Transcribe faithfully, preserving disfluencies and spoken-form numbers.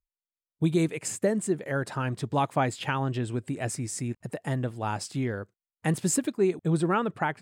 We gave extensive airtime to BlockFi's challenges with the S E C at the end of last year. And specifically, it was around the practice